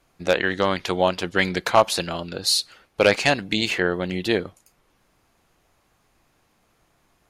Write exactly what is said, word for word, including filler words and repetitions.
that you're going to want to bring the cops in on this, but I can't be here when you do.